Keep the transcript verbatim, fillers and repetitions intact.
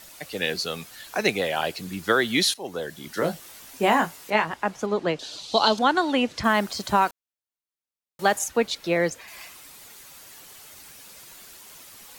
mechanism. I think A I can be very useful there, Deidre. Yeah, yeah, absolutely. Well, I want to leave time to talk. Let's switch gears.